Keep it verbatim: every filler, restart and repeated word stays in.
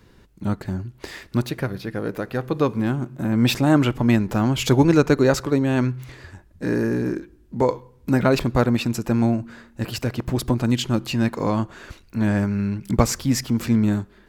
Okej. Okay. No ciekawie, ciekawie. Tak, ja podobnie. Myślałem, że pamiętam. Szczególnie dlatego ja z kolei miałem, yy, bo nagraliśmy parę miesięcy temu jakiś taki półspontaniczny odcinek o yy, baskijskim filmie